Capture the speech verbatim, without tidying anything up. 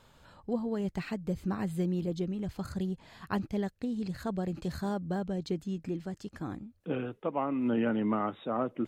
وهو يتحدث مع الزميلة جميلة فخري عن تلقيه لخبر انتخاب بابا جديد للفاتيكان. طبعا يعني مع ساعات